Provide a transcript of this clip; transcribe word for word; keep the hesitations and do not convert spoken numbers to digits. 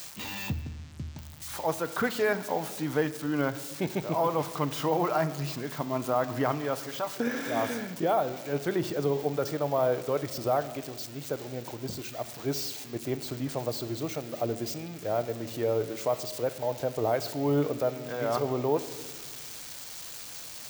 Aus der Küche auf die Weltbühne, out of control eigentlich, ne, kann man sagen. Wie haben die das geschafft, Lars? Ja, natürlich, also um das hier nochmal deutlich zu sagen, geht uns nicht darum, hier einen chronistischen Abriss mit dem zu liefern, was sowieso schon alle wissen, ja, nämlich hier schwarzes Brett, Mount Temple High School und dann ja. geht's overload.